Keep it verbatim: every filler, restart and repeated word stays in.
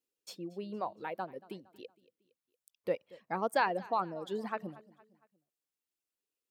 骑 Waymo 来到你的地点。对，然后再来的话呢，就是他可能